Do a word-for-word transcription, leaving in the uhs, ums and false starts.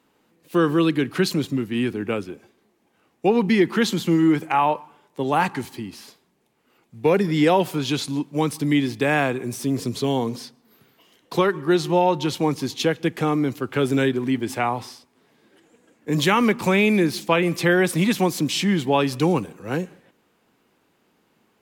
for a really good Christmas movie either, does it? What would be a Christmas movie without the lack of peace? Buddy the Elf is just wants to meet his dad and sing some songs. Clark Griswold just wants his check to come and for Cousin Eddie to leave his house. And John McClane is fighting terrorists, and he just wants some shoes while he's doing it, right?